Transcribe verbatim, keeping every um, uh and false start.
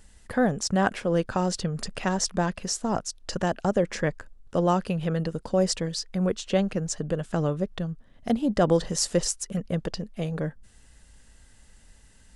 Currents naturally caused him to cast back his thoughts to that other trick, the locking him into the cloisters, in which Jenkins had been a fellow victim, and he doubled his fists in impotent anger.